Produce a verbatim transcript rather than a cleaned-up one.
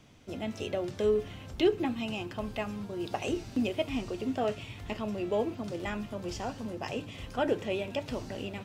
Những anh chị đầu tư trước năm hai nghìn không trăm mười bảy, những khách hàng của chúng tôi hai nghìn không trăm mười bốn, hai nghìn không trăm mười lăm, hai nghìn không trăm mười sáu, hai nghìn không trăm mười bảy có được thời gian chấp thuận đơn i năm